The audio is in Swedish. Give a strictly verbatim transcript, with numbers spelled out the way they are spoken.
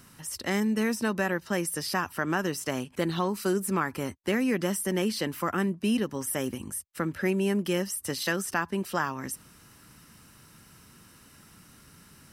And there's no better place to shop for Mother's Day than Whole Foods Market. They're your destination for unbeatable savings, from premium gifts to show-stopping flowers.